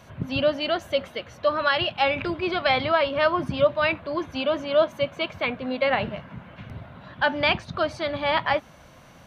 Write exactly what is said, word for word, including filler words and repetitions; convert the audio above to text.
Zero zero six six. तो हमारी L two की जो वैल्यू आई है वो zero point two zero zero six six centimetre आई है। अब नेक्स्ट क्वेश्चन है